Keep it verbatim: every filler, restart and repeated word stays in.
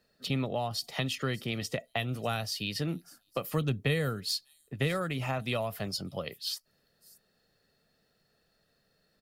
team that lost ten straight games to end last season. But for the Bears, they already have the offense in place.